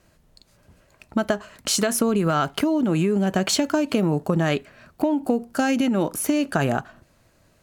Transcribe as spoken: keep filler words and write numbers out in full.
また岸田総理は今日の夕方記者会見を行い、今国会での成果や